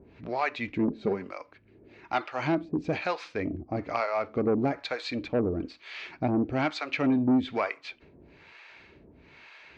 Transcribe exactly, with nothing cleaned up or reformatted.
Why do you drink soy milk? And perhaps it's a health thing. Like I, I've got a lactose intolerance. Um, perhaps I'm trying to lose weight.